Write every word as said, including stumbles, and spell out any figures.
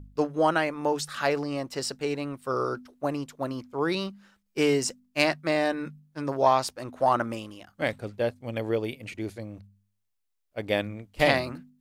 the one I am most highly anticipating for twenty twenty-three is Ant-Man and the Wasp and Quantumania. Right, because that's when they're really introducing, again, Kang. Kang.